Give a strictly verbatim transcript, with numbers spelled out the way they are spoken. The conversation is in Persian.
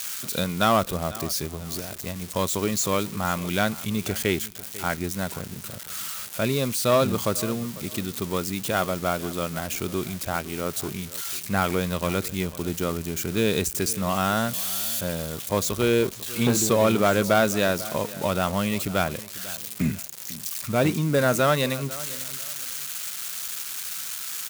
نباید تو هفته سوم زد. یعنی پاسخ این سوال معمولا اینه که خیر، هرگز نکنید این کار. ولی امسال به خاطر اون یکی دو تا بازی که اول برگزار نشد و این تغییرات و این نقل و انتقالاتی که خود جابجا شده، استثناءً پاسخ این سوال برای بعضی از آدم‌ها اینه که بله. ولی این به نظر من یعنی اون